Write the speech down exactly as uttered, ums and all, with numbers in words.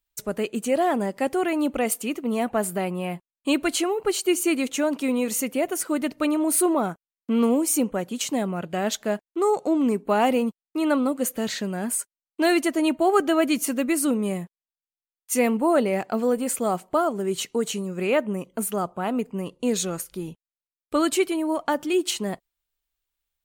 деспота и тирана, который не простит мне опоздания. И почему почти все девчонки университета сходят по нему с ума? Ну, симпатичная мордашка, ну, умный парень, не намного старше нас. Но ведь это не повод доводить все до безумия. Тем более Владислав Павлович очень вредный, злопамятный и жесткий. Получить у него отлично,